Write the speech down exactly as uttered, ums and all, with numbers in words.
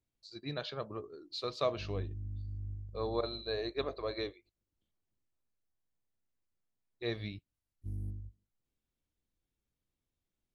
دين عشان أبقى- السؤال صعب شوية. هو الإجابة هتبقى جافي. جافي.